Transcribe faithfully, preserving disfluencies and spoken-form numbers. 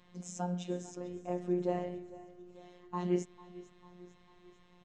sumptuously every day. And his